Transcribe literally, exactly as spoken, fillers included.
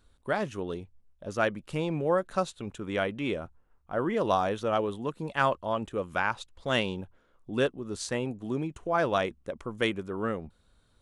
Gradually, as I became more accustomed to the idea, I realized that I was looking out onto a vast plain, lit with the same gloomy twilight that pervaded the room.